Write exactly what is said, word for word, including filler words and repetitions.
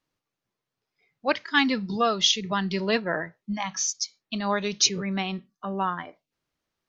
What kind of blow should one deliver next in order to remain alive?